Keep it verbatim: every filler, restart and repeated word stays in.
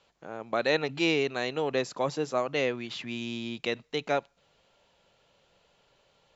Uh, but then again, I know there's courses out there which we can take up